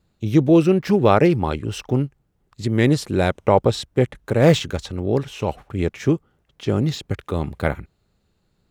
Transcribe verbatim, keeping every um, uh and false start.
یہ بوزن چھ وارے مایوس کن ز میٲنس لیپ ٹاپس پیٹھ کریش گژھن وول سافٹ ویئر چھ چٲنس پیٹھ کٲم کران۔